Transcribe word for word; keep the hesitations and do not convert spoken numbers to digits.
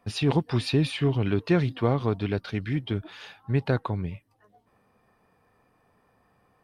ainsi repoussés sur le territoire de la tribu de Metacomet.